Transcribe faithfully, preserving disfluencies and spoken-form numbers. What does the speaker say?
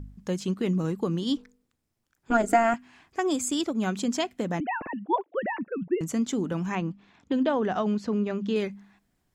tới chính quyền mới của Mỹ. Ngoài ra, các nghị sĩ thuộc nhóm chuyên trách về bán đảo Hàn Quốc của Đảng Cầm quyền Dân chủ đồng hành, đứng đầu là ông Song Yong-gil,